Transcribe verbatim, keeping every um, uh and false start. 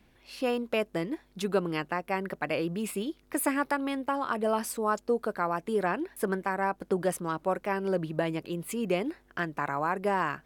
Shane Patton juga mengatakan kepada A B C, kesehatan mental adalah suatu kekhawatiran, sementara petugas melaporkan lebih banyak insiden antara warga.